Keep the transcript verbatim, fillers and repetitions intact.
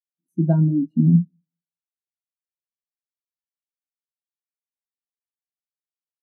estudar à noite, né?